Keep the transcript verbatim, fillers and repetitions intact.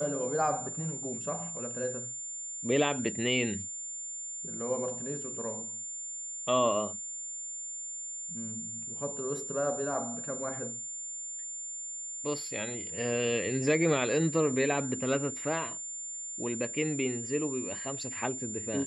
اللي هو بيلعب باتنين هجوم صح ولا بتلاتة؟ بيلعب باتنين. اللي هو مارتينيز وترام. اه اه مم. وخط الوسط بقى بيلعب بكام واحد؟ بص يعني آه انزاجي مع الانتر بيلعب بثلاثة دفاع، والباكين بينزلوا بيبقى خمسة في حالة الدفاع.